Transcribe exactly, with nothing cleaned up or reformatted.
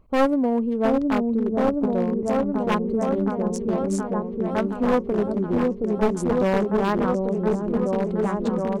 Furthermore, he went up to the door and slapped his face and screamed, "Come here, Philip!" The door ran out and the door